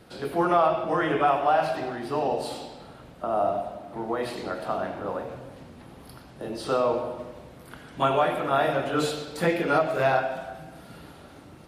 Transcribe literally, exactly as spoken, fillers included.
If we're not worried about lasting results, uh, we're wasting our time, really. And so, my wife and I have just taken up that